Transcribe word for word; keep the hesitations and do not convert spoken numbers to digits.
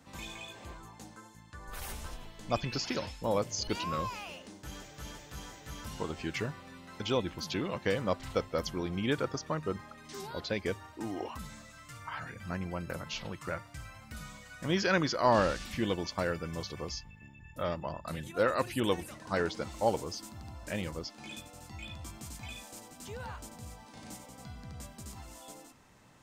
Nothing to steal. Well, that's good to know for the future. Agility plus two. Okay, not that that's really needed at this point, but I'll take it. Ooh, ninety-one damage. Holy crap! And these enemies are a few levels higher than most of us. Um, well, I mean, there are a few levels higher than all of us, any of us.